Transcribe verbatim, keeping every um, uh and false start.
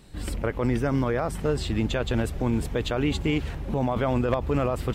Preconizăm noi astăzi și din ceea ce ne spun specialiștii, vom avea undeva până la sfârșit